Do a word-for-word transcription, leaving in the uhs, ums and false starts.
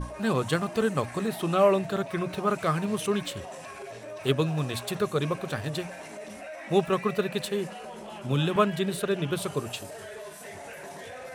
ଜଣେ ଅଜାଣତରେ ନକଲି ସୁନା ଅଳଙ୍କାର କିଣୁଥିବାର କାହାଣୀ ମୁଁ ଶୁଣିଛି, ଏବଂ ମୁଁ ନିଶ୍ଚିତ କରିବାକୁ ଚାହେଁ ଯେ ମୁଁ ପ୍ରକୃତରେ କିଛି ମୂଲ୍ୟବାନ ଜିନିଷରେ ନିବେଶ କରୁଛି।